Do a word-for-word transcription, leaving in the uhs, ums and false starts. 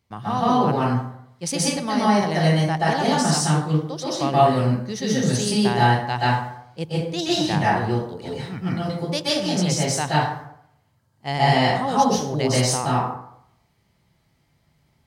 mä haluan. Ja sitten, sitten mä ajattelen, että elämässä on kyllä tosi paljon kysymys siitä, että, että tehdään juttuja. No, niin kuin tekemisestä, ää, hauskuudesta,